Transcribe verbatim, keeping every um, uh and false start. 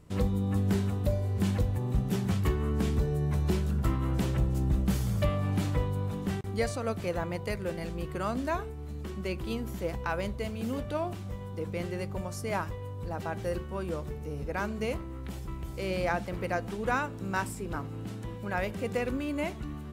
Ya solo queda meterlo en el microondas de quince a veinte minutos, depende de cómo sea la parte del pollo de grande, eh, a temperatura máxima. Una vez que termine,